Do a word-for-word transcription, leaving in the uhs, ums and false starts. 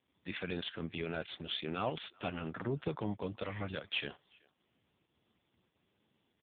diferents campionats nacionals tant en ruta com contrarellotge.